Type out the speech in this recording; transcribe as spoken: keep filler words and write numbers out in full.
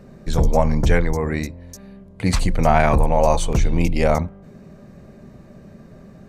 Season one in January. Please keep an eye out on all our social media.